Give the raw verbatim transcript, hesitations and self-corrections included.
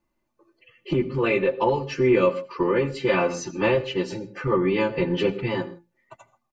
He played all three of Croatia's matches in Korea and Japan.